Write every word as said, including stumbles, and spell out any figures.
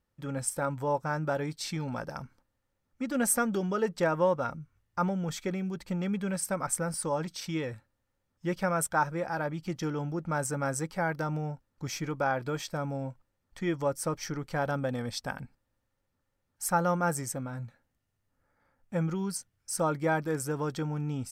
میدونستم واقعاً برای چی اومدم. میدونستم دنبال جوابم، اما مشکل این بود که نمیدونستم اصلاً سوالی چیه. یکم از قهوه عربی که جلوم بود مزه مزه کردم و گوشی رو برداشتم و توی واتساپ شروع کردم به نوشتن. سلام عزیز من. امروز سالگرد ازدواجمون نیست.